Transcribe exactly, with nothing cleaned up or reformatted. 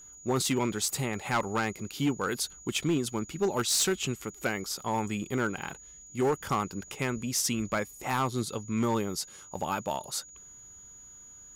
Once you understand how to rank in keywords, which means when people are searching for things on the internet, your content can be seen by thousands of millions of eyeballs.